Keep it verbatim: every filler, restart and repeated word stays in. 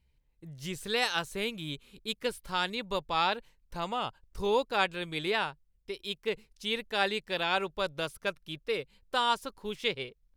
जिसलै असें गी इक स्थानी बपार थमां थोक आर्डर मिलेआ ते इक चिरकाली करार उप्पर दसखत कीते तां अस खुश हे।